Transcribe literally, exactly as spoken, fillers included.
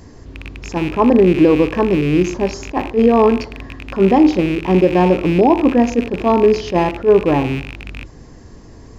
Some prominent global companies have stepped beyond convention and developed a more progressive performance share program.